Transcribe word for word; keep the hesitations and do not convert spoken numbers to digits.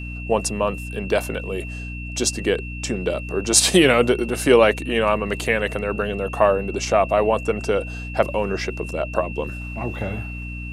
once a month indefinitely just to get tuned up, or just, you know, to, to feel like, you know, I'm a mechanic and they're bringing their car into the shop. I want them to have ownership of that problem. Okay.